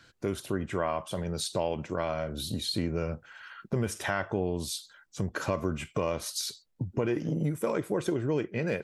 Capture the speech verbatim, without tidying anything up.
those three drops. I mean, the stalled drives, you see the the missed tackles, some coverage busts, but it, you felt like Florida State was really in it